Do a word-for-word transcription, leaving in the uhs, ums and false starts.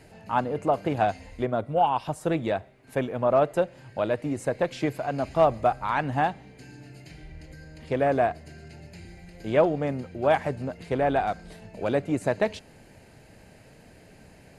عن إطلاقها لمجموعة حصرية في الإمارات، والتي ستكشف النقاب عنها خلال يوم واحد خلال والتي ستكشف